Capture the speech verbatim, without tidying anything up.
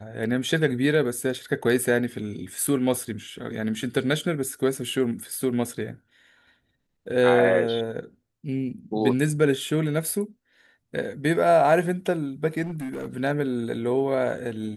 يعني هي مش شركة كبيرة، بس هي شركة كويسة يعني في ال- في السوق المصري، مش يعني مش انترناشونال، بس كويسة في السوق في السوق المصري يعني. عاش. آه، م، قول. بالنسبة للشغل نفسه، آه، بيبقى عارف انت الباك اند، بيبقى بنعمل اللي هو